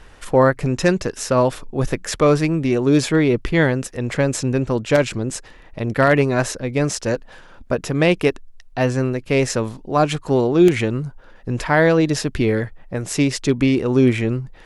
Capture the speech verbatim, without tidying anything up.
For content itself with exposing the illusory appearance in transcendental judgments and guarding us against it, but to make it, as in the case of logical illusion, entirely disappear and cease to be illusion,